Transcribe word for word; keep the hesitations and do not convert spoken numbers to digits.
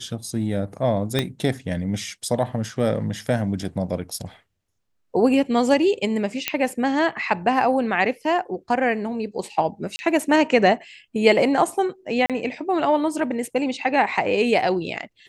الشخصيات اه زي كيف يعني؟ مش بصراحة مش فا... مش فاهم وجهة نظرك صح. وجهة نظري ان مفيش حاجة اسمها حبها اول ما عرفها وقرر انهم يبقوا صحاب، مفيش حاجة اسمها كده. هي لان اصلا يعني الحب من اول نظرة بالنسبة لي مش حاجة حقيقية قوي يعني.